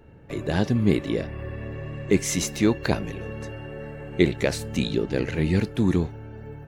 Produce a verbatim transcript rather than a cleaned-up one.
Edad Media existió Camelot, el castillo del rey Arturo,